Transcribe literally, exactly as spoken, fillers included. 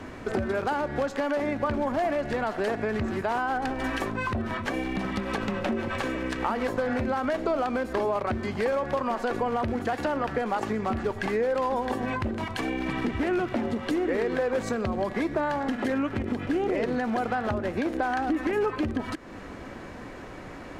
De verdad, pues que vengo, hay mujeres llenas de felicidad. Ahí está mi lamento, lamento barranquillero, por no hacer con la muchacha lo que más y más yo quiero. ¿Y qué es lo que tú quieres? Que le besen la boquita. ¿Y qué es lo que tú quieres? Que le muerdan la orejita. ¿Y qué es lo que tú quieres?